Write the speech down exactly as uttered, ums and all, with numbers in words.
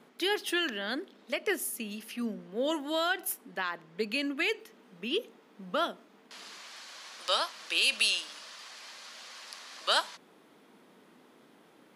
Dear children, let us see few more words that begin with B. B. B. Baby. B.